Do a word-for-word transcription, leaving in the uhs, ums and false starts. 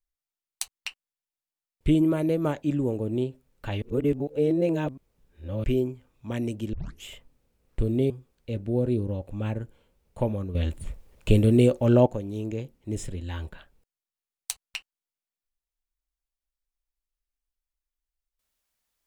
Piny mane ma iluongo ni Kayode en ng'a no piny manigi loch to ne e bwo riwruok mar Commonwealth kendo ne oloko nyinge ni Sri Lanka.